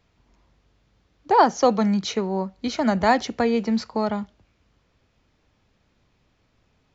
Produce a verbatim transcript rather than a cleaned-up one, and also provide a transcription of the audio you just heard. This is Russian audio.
да особо ничего еще на дачу поедем скоро